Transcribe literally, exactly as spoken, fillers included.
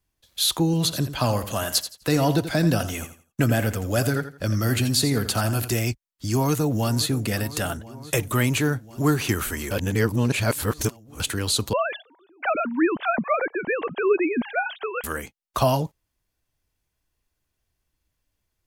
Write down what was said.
Schools and power plants, they all depend on you. No matter the weather, emergency, or time of day, you're the ones who get it done. At Grainger, we're here for you. Industrial supply. Count on real-time product availability and fast delivery. Call